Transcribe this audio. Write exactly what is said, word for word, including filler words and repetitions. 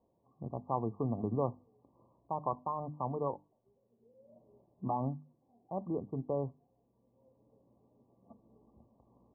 Người ta so với phương thẳng đứng rồi. Ta có tan sáu mươi độ bằng F điện trên T.